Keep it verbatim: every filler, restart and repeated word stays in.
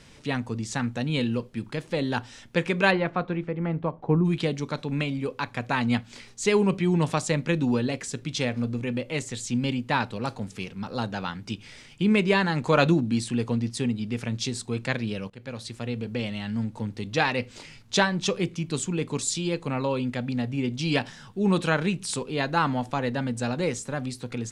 fianco di Sant'Aniello più che Fella, perché Braglia ha fatto riferimento a colui che ha giocato meglio a Catania. Se uno più uno fa sempre due, l'ex Picerno dovrebbe essersi meritato la conferma là davanti. In mediana ancora dubbi sulle condizioni di De Francesco e Carriero, che però si farebbe bene a non conteggiare. Ciancio e Tito sulle corsie, con Aloi in cabina di regia, uno tra Rizzo e Adamo a fare da mezzala destra, visto che le